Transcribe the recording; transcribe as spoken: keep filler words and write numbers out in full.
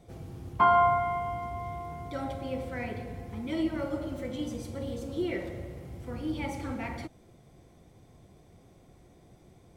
Don't be afraid. I know you are looking for Jesus, but he isn't here, for he has come back to